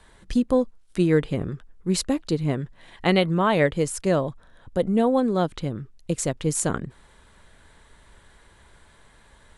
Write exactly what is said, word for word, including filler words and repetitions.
People feared him, respected him, and admired his skill, but no one loved him except his son.